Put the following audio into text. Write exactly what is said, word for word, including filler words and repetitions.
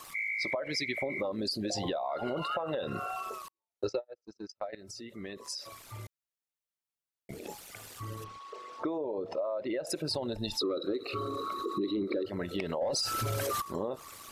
Sobald wir sie gefunden haben, müssen wir sie jagen und fangen. Das heißt, es ist Hide and Seek mit... Gut, äh, die erste Person ist nicht so weit weg. Wir gehen gleich einmal hier hinaus. Ja.